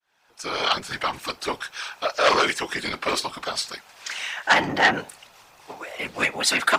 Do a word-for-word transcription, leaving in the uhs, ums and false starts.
Uh, Anthony Bamford took, uh, although he took it in a personal capacity. And um, it was with